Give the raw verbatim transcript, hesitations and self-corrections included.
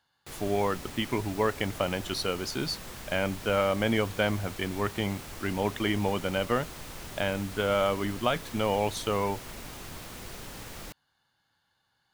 for the people who work in financial services, and uh, many of them have been working remotely more than ever. And uh, we would like to know also